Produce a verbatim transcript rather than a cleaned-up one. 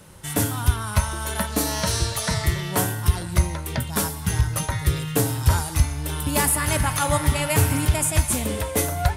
Biasane bakal wong dewek duwite sejen.